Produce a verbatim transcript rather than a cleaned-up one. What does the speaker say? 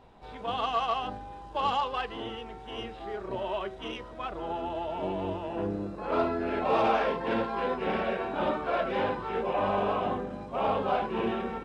Половинки широких ворот. Раскрывайте теперь на столе чего половинки.